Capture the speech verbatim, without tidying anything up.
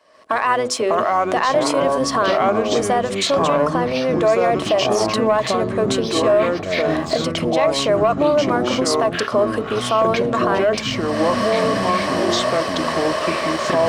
Our attitude, the attitude of the time, was that of children climbing their dooryard fence to watch an approaching show, and to conjecture what more remarkable spectacle could be following behind.